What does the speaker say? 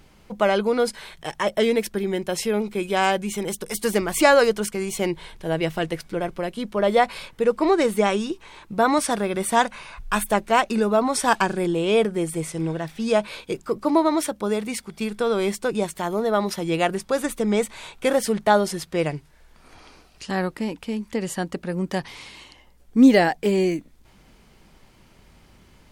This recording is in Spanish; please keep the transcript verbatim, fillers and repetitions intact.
Para algunos hay, hay una experimentación que ya dicen esto, esto es demasiado, hay otros que dicen todavía falta explorar por aquí, por allá, pero cómo desde ahí vamos a regresar hasta acá y lo vamos a, a releer desde escenografía, eh, cómo vamos a poder discutir todo esto y hasta dónde vamos a llegar después de este mes, qué resultados esperan. Claro, qué, qué interesante pregunta. Mira, eh,